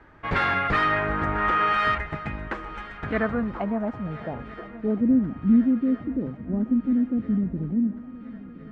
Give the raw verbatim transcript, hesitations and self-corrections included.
여러분 안녕하십니까? 여기는 미국의 수도 워싱턴에서 보내드리는